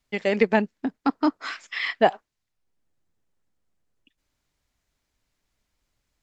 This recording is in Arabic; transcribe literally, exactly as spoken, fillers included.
غالبا. لا.